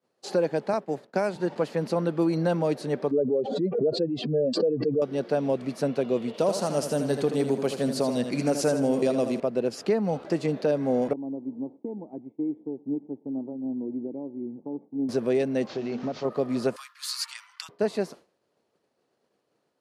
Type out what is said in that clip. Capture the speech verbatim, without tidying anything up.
czterech etapów. Każdy poświęcony był innemu ojcu niepodległości. Zaczęliśmy cztery tygodnie temu od Wicentego Witosa. Następny turniej był poświęcony Ignacemu Janowi Paderewskiemu. Tydzień temu Romanowi Dmowskiemu, a dzisiejszy niekwestionowalnemu liderowi Polski międzywojennej, czyli marszałkowi Józefowi Piłsudskiemu. To też jest